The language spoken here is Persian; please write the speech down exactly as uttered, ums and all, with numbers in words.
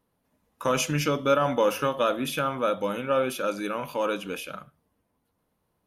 کاش میشد برم باشگاه قوی شم و با این روش از ایران خارج بشم